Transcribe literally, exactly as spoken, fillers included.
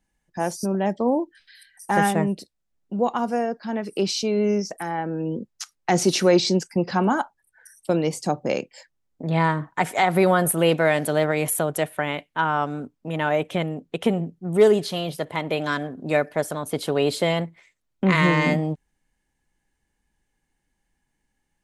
personal level. For and sure. What other kind of issues um, and situations can come up from this topic? Yeah, I, everyone's labor and delivery is so different. Um, you know, it can it can really change depending on your personal situation. Mm-hmm. And